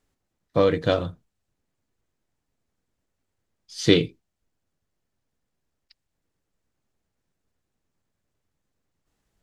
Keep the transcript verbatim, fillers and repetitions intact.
fabricado. Sí,